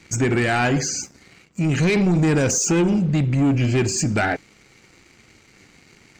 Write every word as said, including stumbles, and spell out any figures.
de reais em remuneração de biodiversidade.